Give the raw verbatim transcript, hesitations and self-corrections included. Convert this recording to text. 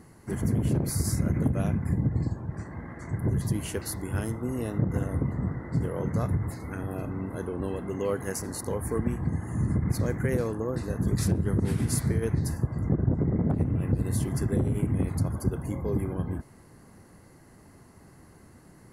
There's three ships at the back. There's three ships behind me, and uh, they're all docked. Um, I don't know what the Lord has in store for me. So I pray, oh Lord, that you send your Holy Spirit in my ministry today. May I talk to the people you want me to.